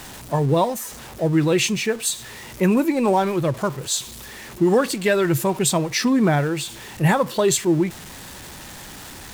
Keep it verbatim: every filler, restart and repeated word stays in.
our wealth, our relationships, and living in alignment with our purpose. We work together to focus on what truly matters and have a place where we